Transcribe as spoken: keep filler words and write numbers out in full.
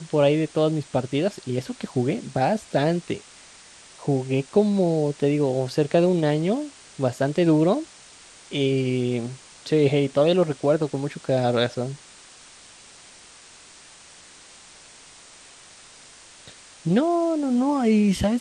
por ahí de todas mis partidas y eso que jugué bastante. Jugué como te digo, cerca de un año, bastante duro. Y sí, y todavía lo recuerdo con mucho corazón. No, no, no, y sabes